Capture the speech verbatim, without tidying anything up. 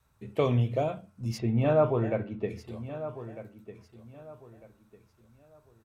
arquitectónica diseñada por el arquitecto.